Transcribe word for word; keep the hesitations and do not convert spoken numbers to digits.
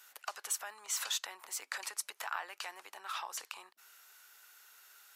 Aber das war ein Missverständnis. Ihr könnt jetzt bitte alle gerne wieder nach Hause gehen.